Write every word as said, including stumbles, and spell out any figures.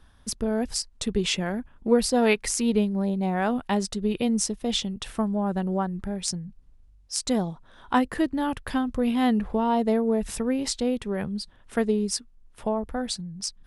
His berths, to be sure, were so exceedingly narrow as to be insufficient for more than one person. Still, I could not comprehend why there were three staterooms for these four persons.